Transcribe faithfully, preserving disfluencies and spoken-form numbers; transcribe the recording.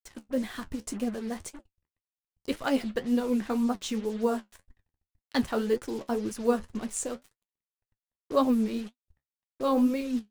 to have been happy together, Letty. If I had but known how much you were worth, and how little I was worth myself. Oh me, oh me,